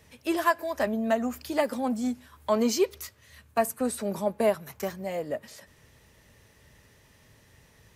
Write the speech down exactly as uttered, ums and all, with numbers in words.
Il raconte, Amin Maalouf, qu'il a grandi en Égypte parce que son grand-père maternel